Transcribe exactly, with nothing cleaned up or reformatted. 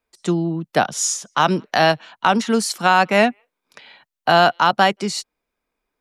du das? An, äh, Anschlussfrage. Äh, arbeitest